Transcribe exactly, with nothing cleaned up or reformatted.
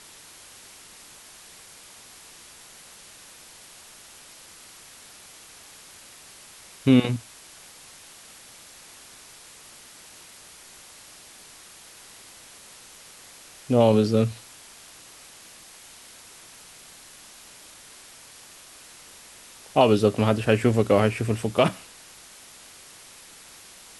مم. اه بالظبط. اه بالظبط، محدش هيشوفك او هيشوف الفقاعة.